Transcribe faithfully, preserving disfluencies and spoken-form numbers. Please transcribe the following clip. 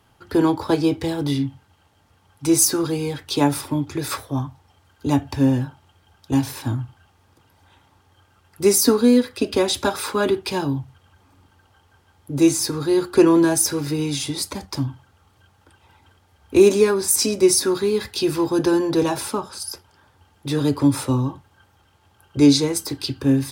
que l'on croyait perdus, des sourires qui affrontent le froid, la peur, la faim. Des sourires qui cachent parfois le chaos, des sourires que l'on a sauvés juste à temps. Et il y a aussi des sourires qui vous redonnent de la force, du réconfort, des gestes qui peuvent